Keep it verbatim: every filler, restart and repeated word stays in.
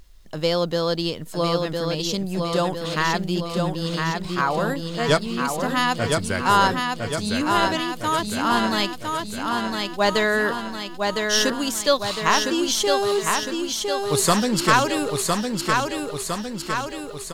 availability and flow availability of information, you don't have the convenient power that yep. you used to have. That's exactly um, right. That's do you exactly have any thoughts on like thoughts on like whether whether should we still have these shows? Have these shows? Well, something's getting. Well, something's getting. Well, something's getting.